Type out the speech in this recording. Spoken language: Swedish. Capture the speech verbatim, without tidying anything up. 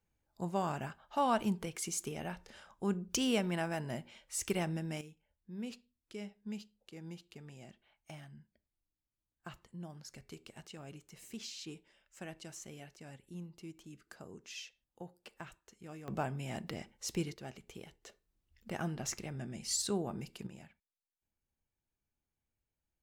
och vara har inte existerat. Och det, mina vänner, skrämmer mig mycket, mycket, mycket mer än att någon ska tycka att jag är lite fishy för att jag säger att jag är intuitiv coach och att jag jobbar med spiritualitet. Det andra skrämmer mig så mycket mer.